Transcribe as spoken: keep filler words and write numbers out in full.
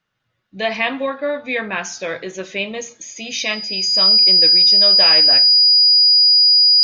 The Hamburger Veermaster is a famous sea shanty sung in the regional dialect.